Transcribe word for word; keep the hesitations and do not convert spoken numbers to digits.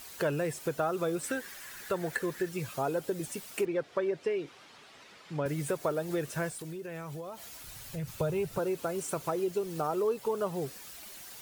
कल्ह इस्पताल वयुसि त मूंखे उते जी हालत ॾिसी किरियत पई अचे। मरीज़ पलंग विरछाए सुम्ही रहिया हुआ ऐं परे परे ताईं सफ़ाईअ जो नालो ई कोन हो।